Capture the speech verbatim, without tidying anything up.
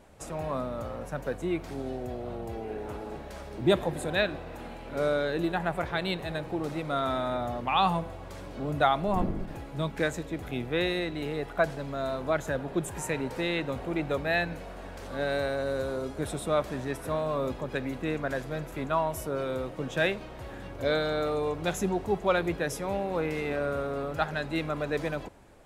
sympathique وبيان بروفيسيونيل اللي نحن فرحانين ان نكونوا ديما معاهم وندعموهم. دونك انستيتيو بريفي اللي هي تقدم برشا بوكو دو سبيسياليتي دون تو لي دومين كو سو سوا في جيستيون كونتابيليتي مانجمنت فينانس كل شيء. ميرسي بوكو بور لانفيتاسيون. ونحن ديما ماذا بينا